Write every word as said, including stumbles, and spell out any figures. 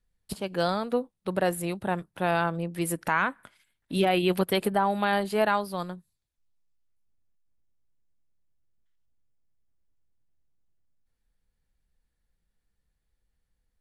chegando do Brasil pra, pra me visitar. E aí eu vou ter que dar uma geralzona.